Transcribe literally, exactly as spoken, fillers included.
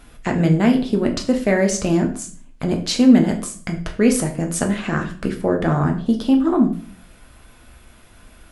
At midnight, he went to the Ferris dance, and at two minutes and three seconds and a half before dawn, he came home.